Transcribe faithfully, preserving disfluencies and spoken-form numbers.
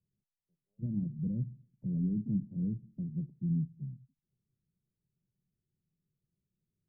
Eren els drets que la llei confereix als accionistes.